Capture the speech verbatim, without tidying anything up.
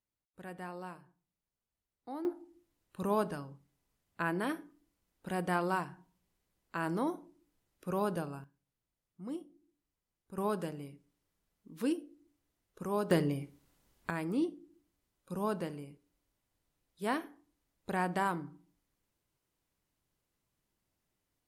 Продала. Он продал. Она продала. Оно продало. Мы продали. Вы продали. Они продали. Я продам.